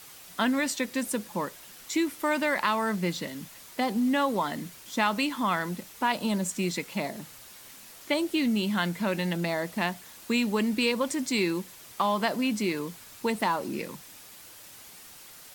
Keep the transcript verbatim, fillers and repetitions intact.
unrestricted support to further our vision that no one shall be harmed by anesthesia care. Thank you, Nihon Kohden America. We wouldn't be able to do all that we do without you.